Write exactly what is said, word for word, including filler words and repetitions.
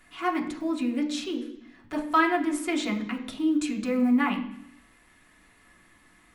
I haven't told you the chief, the final decision I came to during the night.